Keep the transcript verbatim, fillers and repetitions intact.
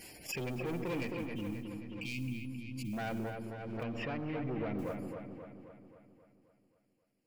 Se encuentra en Egipto, Kenia, Malaui, Tanzania y Uganda.